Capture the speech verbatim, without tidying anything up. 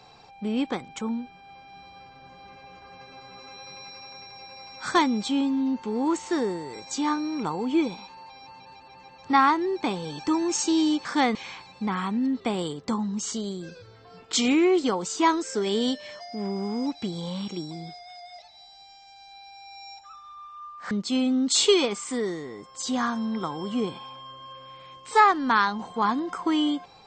吕本中。恨君不似江楼月，南北东西恨，南北东西，只有相随无别离。恨君却似江楼月，暂满还亏